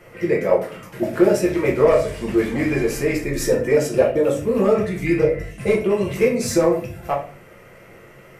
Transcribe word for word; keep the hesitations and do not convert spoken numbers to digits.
Que legal! O câncer de Medrosa, que em dois mil e dezesseis teve sentença de apenas um ano de vida, entrou em remissão a